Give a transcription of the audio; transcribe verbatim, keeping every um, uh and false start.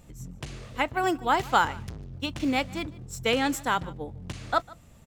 Hyperlink Wi-Fi. Get connected, stay unstoppable. Up.